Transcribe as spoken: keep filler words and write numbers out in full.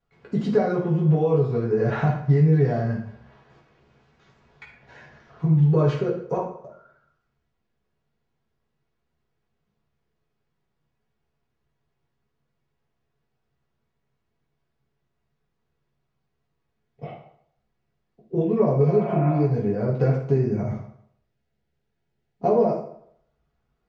İki tane kuzu boğarız öyle ya. Yenir yani. Başka... Hop. Olur abi, her türlü yenir ya. Dert değil ya. Ama